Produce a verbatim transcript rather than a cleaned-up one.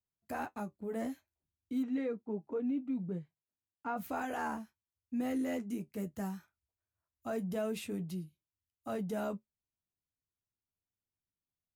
ká àkúrẹ́ ilé kòkó ní dùgbẹ̀ afárá mẹ́lẹ́dì kẹta ọjà Ọ̀ṣọ́dì ọjà